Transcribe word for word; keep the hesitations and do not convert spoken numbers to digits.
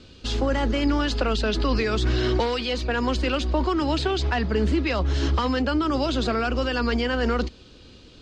Fuera de nuestros estudios. Hoy esperamos cielos poco nubosos al principio, aumentando nubosos a lo largo de la mañana de norte